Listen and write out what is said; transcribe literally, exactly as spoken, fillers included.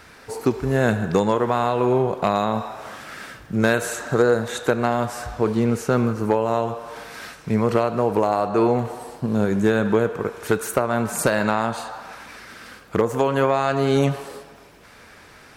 Postupně do normálu a dnes ve čtrnáct hodin jsem zvolal mimořádnou vládu, kde bude představen scénář rozvolňování.